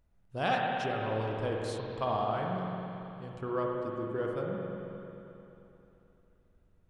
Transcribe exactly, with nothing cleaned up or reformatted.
That generally takes some time, interrupted the Griffin.